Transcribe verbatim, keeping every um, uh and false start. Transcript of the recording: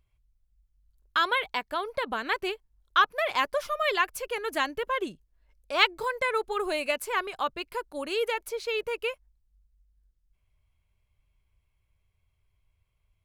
আমার অ্যাকাউন্টটা বানাতে আপনার এত সময় লাগছে কেন জানতে পারি? এক ঘন্টার ওপর হয়ে গেছে আমি অপেক্ষা করেই যাচ্ছি সেই থেকে।